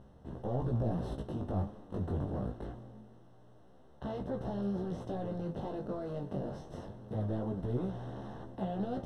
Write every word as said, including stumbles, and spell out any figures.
All the best. Keep up the good work. I propose we start a new category of ghosts. And that would be? I don't know what